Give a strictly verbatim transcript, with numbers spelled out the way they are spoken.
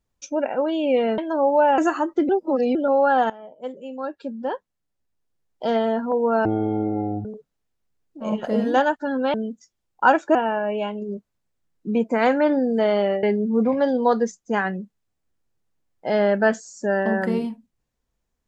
مشهور قوي ان هو كذا حد جمهوري اللي هو ال اي ماركت ده. آه هو اوكي. اللي انا فاهماه، عارف كده يعني، بيتعمل آه، الهدوم المودست يعني. آه بس آه اوكي.